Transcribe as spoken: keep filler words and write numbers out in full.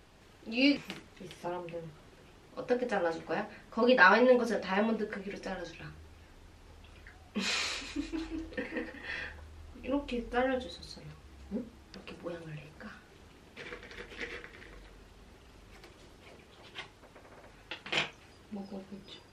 유... 이 사람들 어떻게 잘라줄 거야? 거기 나와있는 것을 다이아몬드 크기로 잘라주라. 이렇게 잘라주셨어요. 응? 이렇게 모양을 낼까? 먹어보죠.